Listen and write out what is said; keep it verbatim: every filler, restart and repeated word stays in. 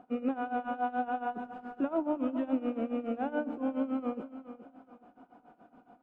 لهم جنات